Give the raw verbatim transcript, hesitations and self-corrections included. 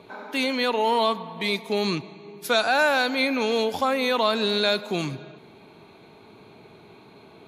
من ربكم فآمنوا خيرا لكم